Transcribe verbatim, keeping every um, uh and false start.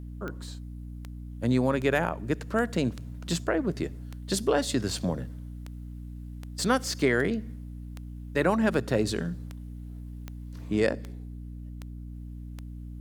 works. And you want to get out. Get the prayer team. Just pray with you. Just bless you this morning. It's not scary. They don't have a taser yet.